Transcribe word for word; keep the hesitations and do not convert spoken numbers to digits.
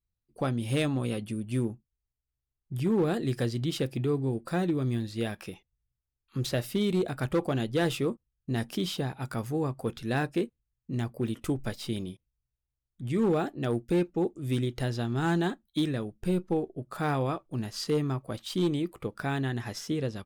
kwa mihemo ya juu juu. Jua likazidisha kidogo ukali wa mionzi yake. Msafiri akatokwa na jasho na kisha akavua koti lake na kulitupa chini. Jua na upepo vilitazamana, ila upepo ukawa unasema kwa chini kutokana na hasira za